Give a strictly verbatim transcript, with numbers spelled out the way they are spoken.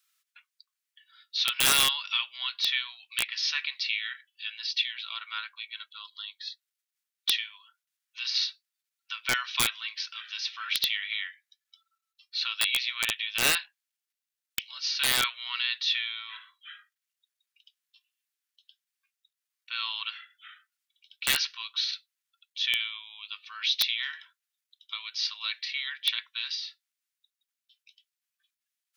So now I want to make a second tier, and this tier is automatically going to build links to this, the verified links of this first tier here. So the easy way to do that, let's say I wanted to build guest books to the first tier. I would select here, check this,